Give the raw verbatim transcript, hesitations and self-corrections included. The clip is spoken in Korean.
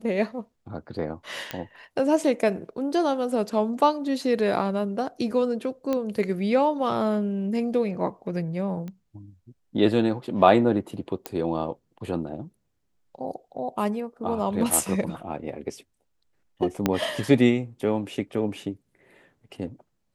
같아요. 아, 그래요? 어, 사실 약간 운전하면서 전방 주시를 안 한다? 이거는 조금 되게 위험한 행동인 것 같거든요. 음. 예전에 혹시 마이너리티 리포트 영화 보셨나요? 어, 어, 아니요. 그건 아, 안 그래요? 아, 봤어요. 그렇구나. 아, 예, 알겠습니다. 아무튼 뭐 기술이 조금씩 조금씩 이렇게